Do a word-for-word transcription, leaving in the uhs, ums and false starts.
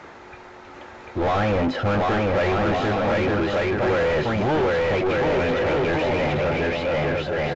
Lions hunt their prey, whereas wolves take their prey, take their stand.